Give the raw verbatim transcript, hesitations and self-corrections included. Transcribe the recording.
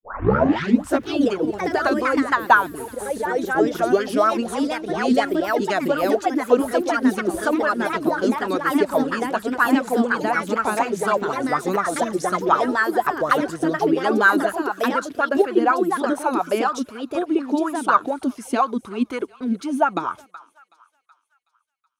Surpreendeu o protagonizado. Os jovens Gabriel e Gabriel foram detidos em São Bernardo do Campo, no A B C Paulista, e na comunidade de Paraisópolis, na zona sul de São Paulo. Após a prisão de William Maza, a deputada federal Duda Salabert publicou em sua conta oficial do Twitter um desabafo.